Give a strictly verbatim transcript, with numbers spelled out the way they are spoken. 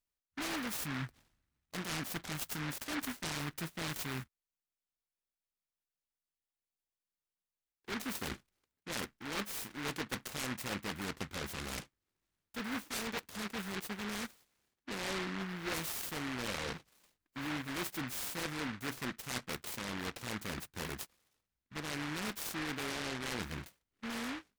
Now listen and answer questions twenty-four to thirty. Interesting. Right, let's look at the content of your proposal now. Did you find it comprehensive enough? Well, yes and no. You've listed several different topics on your contents page, but I'm not sure they're all relevant. No?